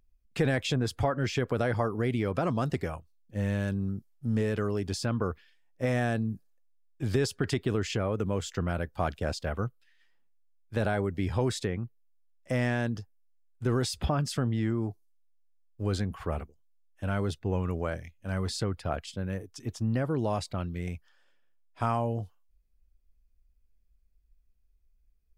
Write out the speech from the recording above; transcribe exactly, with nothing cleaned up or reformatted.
connection, this partnership with iHeartRadio about a month ago in mid, early December. And this particular show, the Most Dramatic Podcast Ever, that I would be hosting. And the response from you was incredible. And I was blown away. And I was so touched. And it's it's never lost on me how